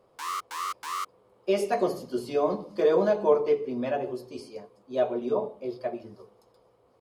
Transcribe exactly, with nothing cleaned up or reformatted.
Esta Constitución creó una Corte Primera de Justicia y abolió el cabildo.